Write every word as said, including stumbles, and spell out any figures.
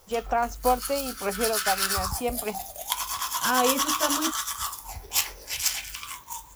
de transporte y prefiero caminar siempre. Ah, eso está muy...